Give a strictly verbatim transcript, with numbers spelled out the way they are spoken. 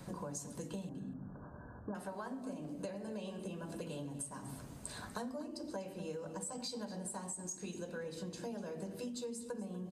the course of the game. Now, for one thing, they're in the main theme of the game itself. I'm going to play for you a section of an Assassin's Creed Liberation trailer that features the main